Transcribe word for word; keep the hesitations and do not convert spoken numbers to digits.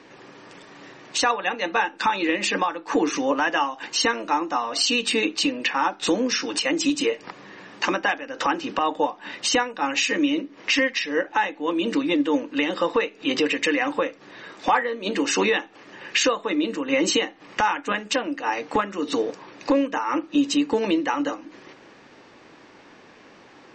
下午两点半，抗议人士冒着酷暑来到香港岛西区警察总署前集结。他们代表的团体包括香港市民支持爱国民主运动联合会，也就是支联会、华人民主书院、社会民主连线、大专政改关注组、工党以及公民党等。